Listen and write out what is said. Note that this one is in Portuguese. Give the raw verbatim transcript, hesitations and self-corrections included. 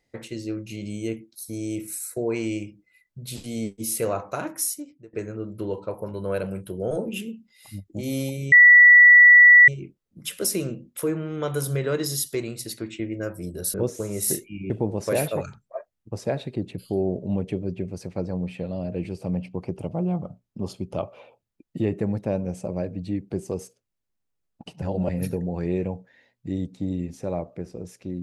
eu diria que foi de, sei lá, táxi, dependendo do local quando não era muito longe. E, tipo assim, foi uma das melhores experiências que eu tive na vida. Eu Você, conheci. tipo, você Pode acha, falar. você acha que, tipo, o motivo de você fazer um mochilão era justamente porque trabalhava no hospital? E aí tem muita nessa vibe de pessoas que estão morrendo ou morreram e que, sei lá, pessoas que